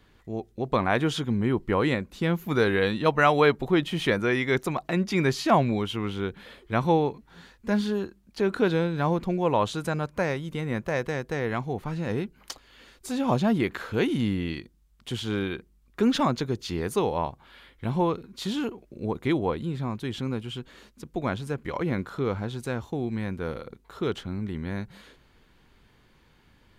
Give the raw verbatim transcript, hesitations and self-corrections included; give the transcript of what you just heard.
我我本来就是个没有表演天赋的人，要不然我也不会去选择一个这么安静的项目，是不是？然后，但是这个课程，然后通过老师在那带一点点带带带，然后我发现，哎，自己好像也可以，就是跟上这个节奏啊。然后，其实我给我印象最深的就是，不管是在表演课还是在后面的课程里面。